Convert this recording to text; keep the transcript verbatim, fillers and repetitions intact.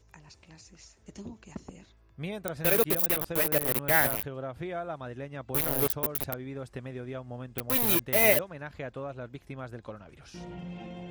a las clases. ¿Qué tengo que hacer? Mientras en el kilómetro cero de nuestra geografía, la madrileña Puerta del Sol se ha vivido este mediodía un momento emocionante en el homenaje a todas las víctimas del coronavirus.